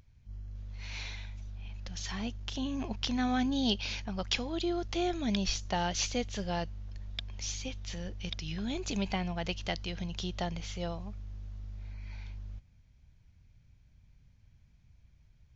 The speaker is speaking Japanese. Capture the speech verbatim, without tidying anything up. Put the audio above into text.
最近沖縄になんか恐竜をテーマにした施設が施設、えっと、遊園地みたいのができたっていうふうに聞いたんですよ。